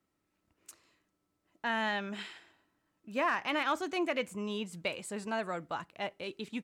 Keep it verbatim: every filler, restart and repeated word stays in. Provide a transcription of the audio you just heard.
Um, yeah. And I also think that it's needs based. So there's another roadblock. Uh, if you